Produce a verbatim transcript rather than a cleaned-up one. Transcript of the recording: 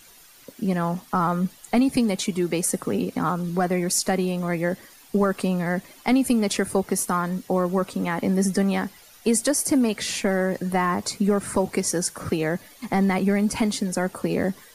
you know, um, anything that you do, basically, um, whether you're studying or you're working or anything that you're focused on or working at in this dunya, is just to make sure that your focus is clear and that your intentions are clear.